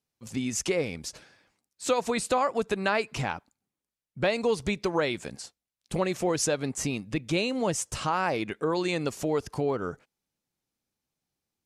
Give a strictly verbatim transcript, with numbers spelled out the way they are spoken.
of these games. So if we start with the nightcap, Bengals beat the Ravens twenty-four seventeen. The game was tied early in the fourth quarter.